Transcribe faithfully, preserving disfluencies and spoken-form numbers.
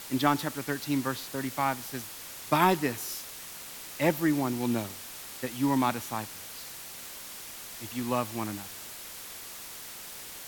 In John chapter thirteen, verse thirty-five, it says, by this, everyone will know that you are my disciples if you love one another.